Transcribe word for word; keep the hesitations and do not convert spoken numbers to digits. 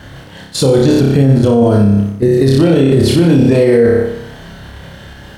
So it just depends on, it's really, it's really there